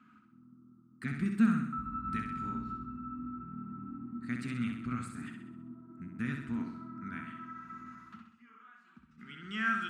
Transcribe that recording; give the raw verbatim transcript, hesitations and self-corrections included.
Капитан Дэдпул. Хотя нет, просто Дэдпул, да. Меня